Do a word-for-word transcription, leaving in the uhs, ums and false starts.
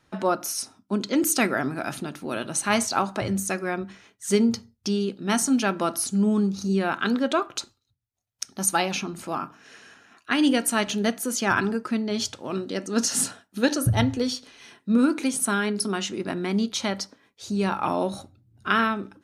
Bots und Instagram geöffnet wurde. Das heißt, auch bei Instagram sind die Messenger-Bots nun hier angedockt. Das war ja schon vor einiger Zeit, schon letztes Jahr angekündigt und jetzt wird es, wird es endlich möglich sein, zum Beispiel über ManyChat hier auch äh,